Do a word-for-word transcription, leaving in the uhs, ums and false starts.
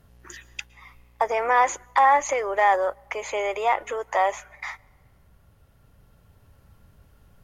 Además, ha asegurado que cedería rutas